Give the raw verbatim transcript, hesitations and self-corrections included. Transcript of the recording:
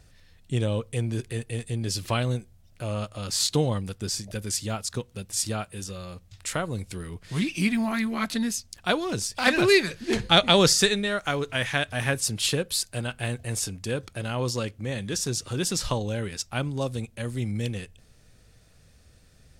you know, in the in, in this violent uh, uh, storm that this that this yacht's go, that this yacht is uh, traveling through. Were you eating while you were watching this? I was. I yeah. believe it. I, I was sitting there. I, w- I had I had some chips and, and and some dip, and I was like, man, this is this is hilarious. I'm loving every minute